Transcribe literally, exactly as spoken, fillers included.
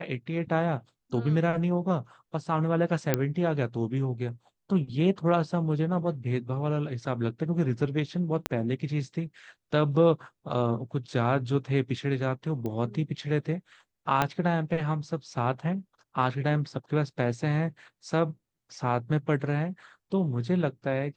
Eighty eight आया तो भी मेरा हम्म। नहीं होगा, और सामने वाले का सेवेंटी आ गया तो भी हो गया। तो ये थोड़ा सा मुझे ना बहुत भेदभाव वाला हिसाब लगता है, क्योंकि रिजर्वेशन बहुत पहले की चीज थी। तब अ, कुछ जात जो थे, पिछड़े जात थे, वो बहुत ही पिछड़े थे। आज के टाइम पे हम सब साथ हैं, आज के टाइम सबके पास पैसे हैं, सब साथ में पढ़ रहे हैं। तो मुझे लगता है